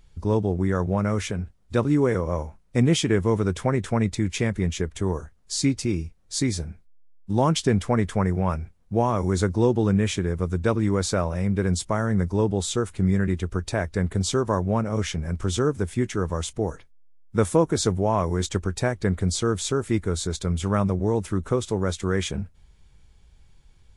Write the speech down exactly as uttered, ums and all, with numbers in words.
Global We Are One Ocean, W A O O, initiative over the twenty twenty-two Championship Tour, C T, season. Launched in twenty twenty-one, W A O O is a global initiative of the W S L aimed at inspiring the global surf community to protect and conserve our one ocean and preserve the future of our sport. The focus of W A O O is to protect and conserve surf ecosystems around the world through coastal restoration,